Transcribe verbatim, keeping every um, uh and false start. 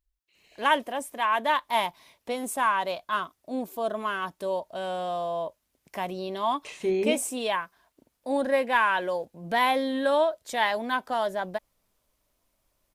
L'altra strada è pensare a un formato eh, carino, che Sì, sia un regalo bello, cioè una cosa bella